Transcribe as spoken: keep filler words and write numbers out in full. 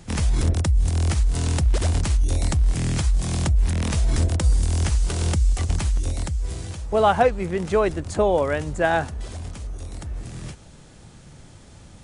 Well, I hope you've enjoyed the tour, and uh,